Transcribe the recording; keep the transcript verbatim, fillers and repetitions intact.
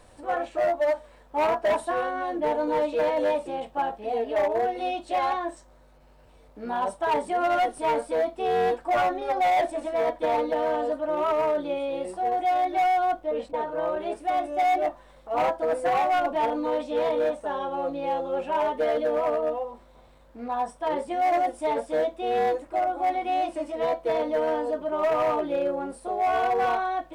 С варшавов ото Самберно железеш папір юлі час. Настазються сютітко, милості святелю збролі, сурелю, пішня бролі святелю, ото Самберно желі саву мілу жаделю. Настазються сютітко, гульрісі святелю збролі, он суала,